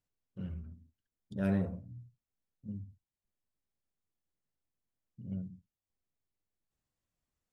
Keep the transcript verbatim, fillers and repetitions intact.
مم. يعني. مم. مم.